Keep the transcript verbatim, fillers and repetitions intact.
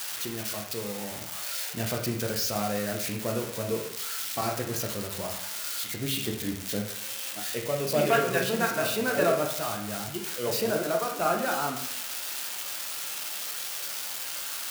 che mi ha fatto, mi ha fatto interessare al film quando, quando parte questa cosa qua. Capisci che trip? E quando sì, infatti la scena, la scena della battaglia, la scena della battaglia ha